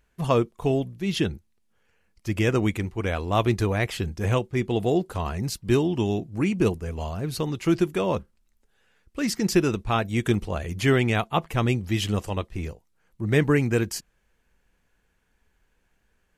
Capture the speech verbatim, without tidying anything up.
hope called Vision. Together we can put our love into action to help people of all kinds build or rebuild their lives on the truth of God. Please consider the part you can play during our upcoming Vision-a-thon appeal, remembering that it's